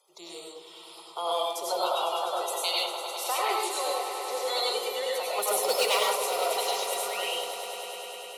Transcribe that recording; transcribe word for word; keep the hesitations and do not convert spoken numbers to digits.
do um, to live out our purpose. And starting to just really, like, what's looking at us,